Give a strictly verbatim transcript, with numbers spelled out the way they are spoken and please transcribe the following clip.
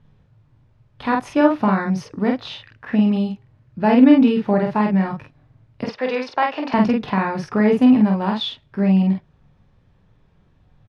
Catskill Farms rich, creamy, vitamin D fortified milk is produced by contented cows grazing in the lush, green